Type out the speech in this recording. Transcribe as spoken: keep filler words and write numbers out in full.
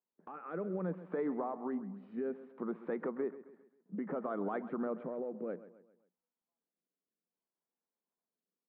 I, I don't want to say robbery just for the sake of it because I like Jermell Charlo, but